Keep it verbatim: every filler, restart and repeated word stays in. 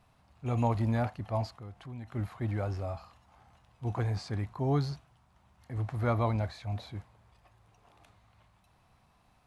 L'homme ordinaire qui pense que tout n'est que le fruit du hasard. Vous connaissez les causes et vous pouvez avoir une action dessus.